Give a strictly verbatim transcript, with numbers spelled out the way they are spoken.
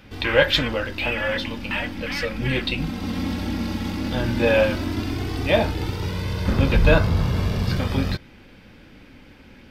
direction where the camera is looking at. That's a new thing. And uh, yeah, look at that. It's complete.